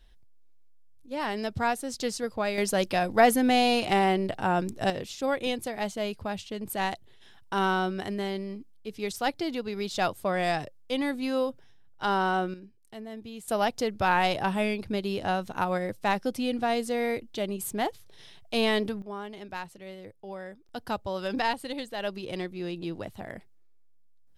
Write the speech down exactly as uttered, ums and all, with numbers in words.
Yeah, and the process just requires like a resume and um, a short answer essay question set. Um, and then if you're selected, you'll be reached out for an interview um, and then be selected by a hiring committee of our faculty advisor, Jenny Smith, and one ambassador or a couple of ambassadors that'll be interviewing you with her.